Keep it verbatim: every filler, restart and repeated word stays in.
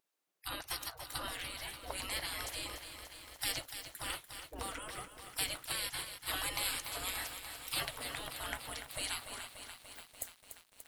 Omutakataka marwire gwine erangi erikutukura, bururu, erikwera hamwe n'eya kinyaatsi kandi gwine omukono gurikwiragura.